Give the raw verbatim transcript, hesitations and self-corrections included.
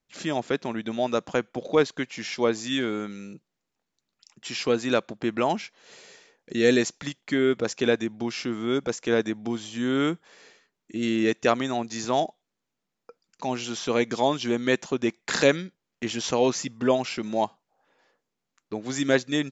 fille, en fait, on lui demande après pourquoi est-ce que tu choisis, euh, tu choisis la poupée blanche. Et elle explique que parce qu'elle a des beaux cheveux, parce qu'elle a des beaux yeux. Et elle termine en disant, quand je serai grande, je vais mettre des crèmes et je serai aussi blanche moi. Donc vous imaginez une